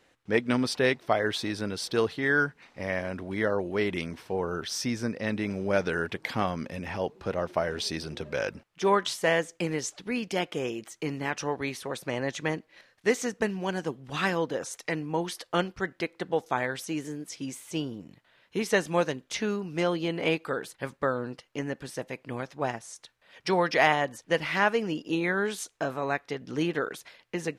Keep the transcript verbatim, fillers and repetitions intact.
Make no mistake, fire season is still here, and we are waiting for season-ending weather to come and help put our fire season to bed. George says in his three decades in natural resource management, this has been one of the wildest and most unpredictable fire seasons he's seen. He says more than two million acres have burned in the Pacific Northwest. George adds that having the ears of elected leaders is a